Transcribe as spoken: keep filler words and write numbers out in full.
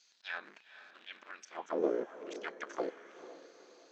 and the importance of respectively.